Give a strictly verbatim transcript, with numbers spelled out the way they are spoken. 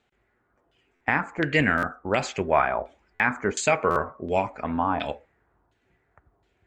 After dinner, rest a while; after supper, walk a mile.